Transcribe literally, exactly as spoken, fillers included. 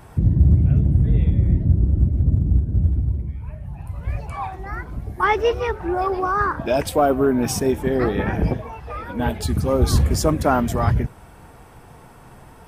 Why did it blow up? That's why we're in a safe area, not too close, because sometimes rockets